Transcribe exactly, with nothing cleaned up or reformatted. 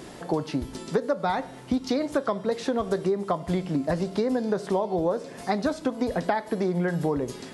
Kochi. With the bat, he changed the complexion of the game completely as he came in the slog overs and just took the attack to the England bowling.